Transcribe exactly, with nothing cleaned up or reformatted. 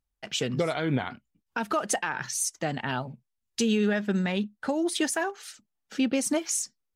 You've got to own that. I've got to ask then, Elle, do you ever make calls yourself for your business?